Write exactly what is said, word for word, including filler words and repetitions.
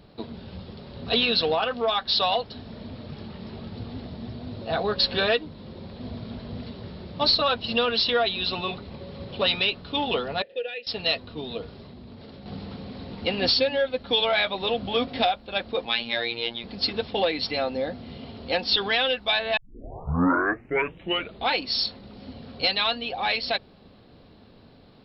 I use a lot of rock salt. That works good. Also, if you notice here, I use a little Playmate cooler, and I put ice in that cooler. In the center of the cooler, I have a little blue cup that I put my herring in. You can see the fillets down there. And surrounded by that, I put ice. And on the ice, I